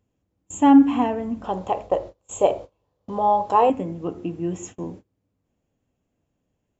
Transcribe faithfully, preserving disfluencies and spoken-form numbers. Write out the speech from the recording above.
Some parents contacted said more guidance would be useful.